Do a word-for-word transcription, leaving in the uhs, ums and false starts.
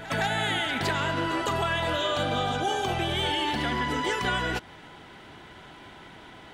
嘿，战斗快乐乐无比，战士自由战士。